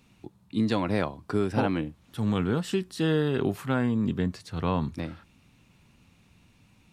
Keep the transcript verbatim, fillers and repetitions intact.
인정을 해요. 그 사람을. 어, 정말로요? 실제 오프라인 이벤트처럼 네.